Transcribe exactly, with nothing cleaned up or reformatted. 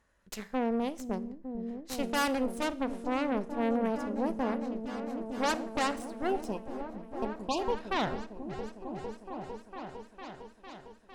To her amazement, she found instead of a flower thrown away to wither, one fast rooted and faded herb.